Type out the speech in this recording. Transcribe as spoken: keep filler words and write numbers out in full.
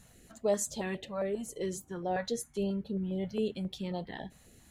Northwest Territories is the largest Dene community in Canada.